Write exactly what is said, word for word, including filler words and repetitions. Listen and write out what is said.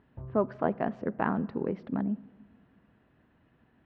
Folks like us are bound to waste money.